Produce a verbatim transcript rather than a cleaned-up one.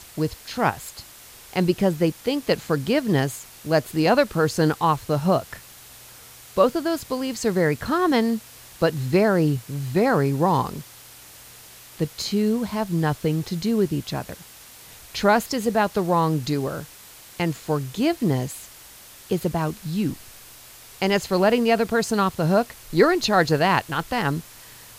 with trust, and because they think that forgiveness lets the other person off the hook. Both of those beliefs are very common, but very, very wrong. The two have nothing to do with each other. Trust is about the wrongdoer, and forgiveness is about you. And as for letting the other person off the hook, you're in charge of that, not them.